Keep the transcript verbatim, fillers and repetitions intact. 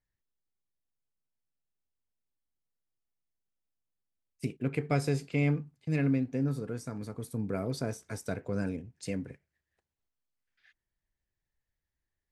Sí, lo que pasa es que generalmente nosotros estamos acostumbrados a, a estar con alguien, siempre.